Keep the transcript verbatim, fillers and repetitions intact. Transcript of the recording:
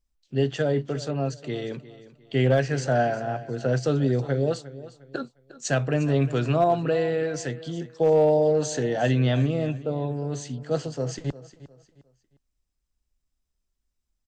De hecho, hay personas que, que gracias a, pues, a estos videojuegos se aprenden pues nombres, equipos, eh, alineamientos y cosas así.